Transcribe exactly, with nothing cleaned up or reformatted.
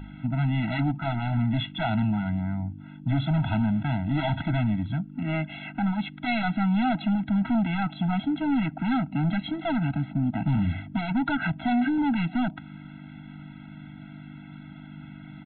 그들은 이 애국가 나오는 게 쉽지 않은 모양이에요. 뉴스는 봤는데 이게 어떻게 된 일이죠? 네, 한 오십 대 여성이요. 중국 동풍대요. 기화 신청을 했고요. 면접 심사를 받았습니다. 음. 네, 애국가 가창 항목에서